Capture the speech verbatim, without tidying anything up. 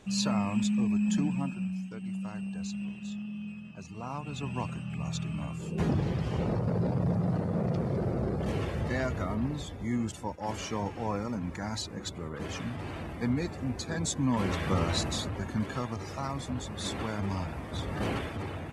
Sounds over two hundred thirty-five decibels, as loud as a rocket blasting off. Air guns, used for offshore oil and gas exploration, emit intense noise bursts that can cover thousands of square miles.